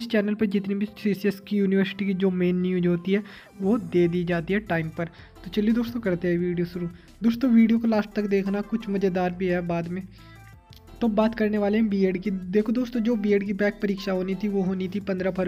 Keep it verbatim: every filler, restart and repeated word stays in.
इस चैनल पर जितनी भी सी सी एस की यूनिवर्सिटी की जो मेन न्यूज़ होती है वो दे दी जाती है टाइम पर। तो चलिए दोस्तों करते हैं वीडियो शुरू। दोस्तों वीडियो को लास्ट तक देखना, कुछ मज़ेदार भी है बाद में। तो बात करने वाले हैं बीएड की। देखो दोस्तों, जो बीएड की बैक परीक्षा होनी थी वो होनी थी पंद्रह फरवरी